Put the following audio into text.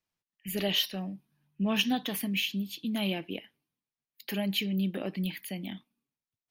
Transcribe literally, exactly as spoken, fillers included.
Zresztą, można czasem śnić i na jawie — wtrącił niby od niechcenia.